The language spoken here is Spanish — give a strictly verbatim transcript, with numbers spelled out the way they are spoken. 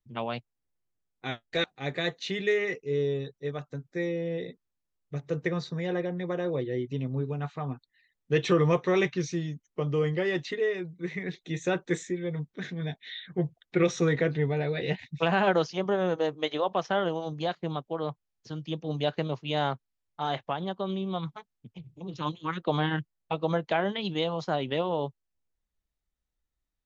Paraguay. Acá, acá Chile eh, es bastante, bastante consumida la carne paraguaya y tiene muy buena fama. De hecho, lo más probable es que si cuando vengáis a Chile, quizás te sirven un, una- un trozo de carne paraguaya. Claro, siempre me, me- me llegó a pasar en un viaje, me acuerdo, hace un tiempo un viaje me fui a, a España con mi mamá. Y fuimos a un lugar a comer, a comer carne y veo, o sea, y veo